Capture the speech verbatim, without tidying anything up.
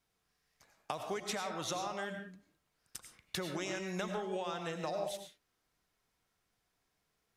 of which I was honored to win number one in all